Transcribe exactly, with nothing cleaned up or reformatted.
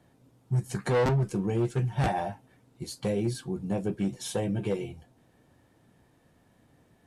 With the girl with the raven hair, his days would never be the same again.